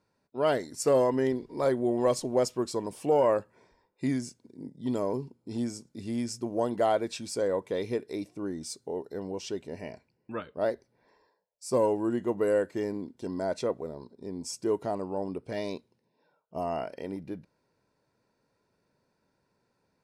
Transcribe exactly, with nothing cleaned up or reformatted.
Right. So I mean, like when Russell Westbrook's on the floor, he's you know he's he's the one guy that you say, okay, hit eight threes, or and we'll shake your hand. Right. Right. So Rudy Gobert can can match up with him and still kind of roam the paint, uh, and he did.